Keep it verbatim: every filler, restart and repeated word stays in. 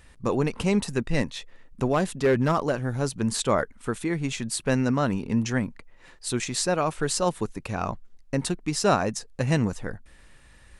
But when it came to the pinch, the wife dared not let her husband start, for fear he should spend the money in drink. So she set off herself with the cow, and took besides a hen with her.